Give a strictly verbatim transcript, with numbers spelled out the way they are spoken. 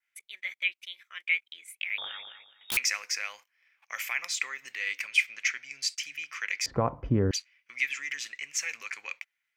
in the thirteen hundred East area. Thanks, Alex L. Our final story of the day comes from the Tribune's T V critic Scott Pierce, who gives readers an inside look at what